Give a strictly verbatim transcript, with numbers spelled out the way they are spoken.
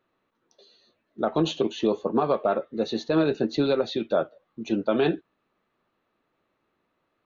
La construcció formava part del sistema defensiu de la ciutat, juntament